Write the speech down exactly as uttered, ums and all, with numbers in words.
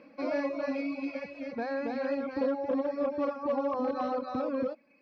मैं